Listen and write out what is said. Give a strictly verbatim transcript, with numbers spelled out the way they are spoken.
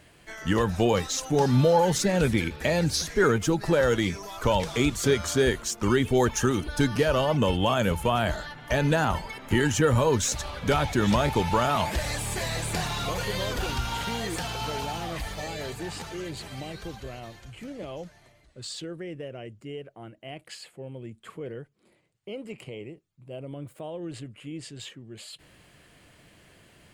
Your voice for moral sanity and spiritual clarity. Call eight six six, three four, truth to get on the line of fire. And now, here's your host, Doctor Michael Brown. Welcome, welcome to the line of fire. This is Michael Brown. Do you know a survey that I did on X, formerly Twitter, indicated that among followers of Jesus who respect